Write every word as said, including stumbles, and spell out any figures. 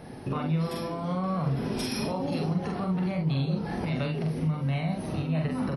Banyak. Okey, untuk pembelian ni, saya bagi customer Mac, ini ada stok